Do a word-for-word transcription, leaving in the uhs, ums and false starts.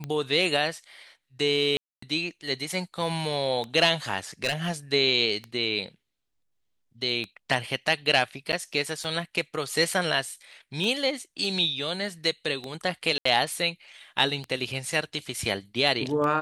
bodegas de, di- les dicen como granjas, granjas de, de, de tarjetas gráficas, que esas son las que procesan las miles y millones de preguntas que le hacen a la inteligencia artificial diaria.